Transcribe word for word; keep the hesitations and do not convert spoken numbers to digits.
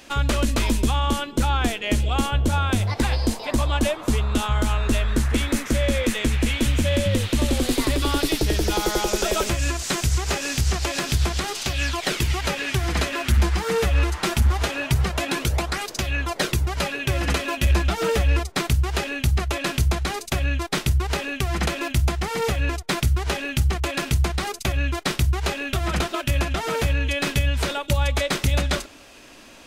And done them one tie, them one tie. Hey, come on them finna and them things say, them things say. Them on the general level.